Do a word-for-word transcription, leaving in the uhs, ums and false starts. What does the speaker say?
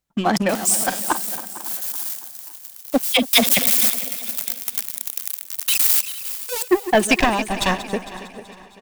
Manos. Así como